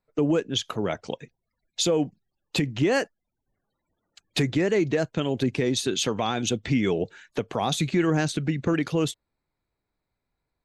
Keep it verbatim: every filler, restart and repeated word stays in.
the witness correctly. So to get to get a death penalty case that survives appeal, the prosecutor has to be pretty close